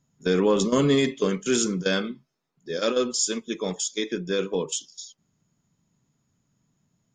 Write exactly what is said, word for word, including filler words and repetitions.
There was no need to imprison them; the Arabs simply confiscated their horses.